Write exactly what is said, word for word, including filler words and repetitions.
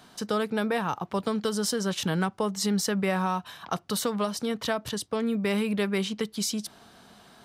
se tolik neběhá a potom to zase začne, na podzim se běhá a to jsou vlastně třeba přespolní běhy, kde běžíte tisíc